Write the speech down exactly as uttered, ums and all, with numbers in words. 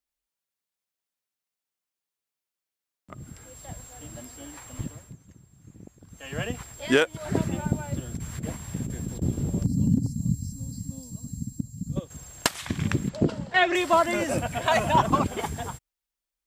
Okay, you ready? Yep. Everybody is